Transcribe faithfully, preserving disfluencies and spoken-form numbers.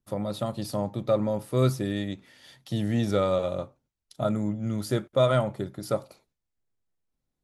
informations qui sont totalement fausses et qui visent à, à nous, nous séparer en quelque sorte.